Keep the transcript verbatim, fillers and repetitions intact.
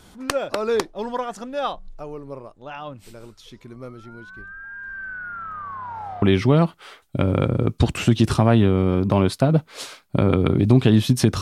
بالله الي اول مره غتغنيها اول مره الله يعاون الا غلطت شي كلمه ماشي مشكل. Pour les joueurs, euh, pour tous ceux qui travaillent euh, dans le stade, euh, et donc à l'issue de ces